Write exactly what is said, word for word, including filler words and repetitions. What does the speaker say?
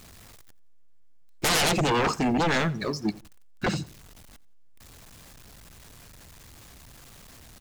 لا عليك تبقى اختي كبيرة يعني قصدي.